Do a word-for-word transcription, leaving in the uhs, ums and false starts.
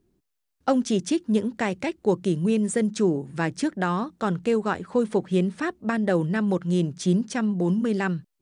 Ông chỉ trích những cải cách của kỷ nguyên dân chủ và trước đó còn kêu gọi khôi phục hiến pháp ban đầu năm một nghìn chín trăm bốn mươi lăm.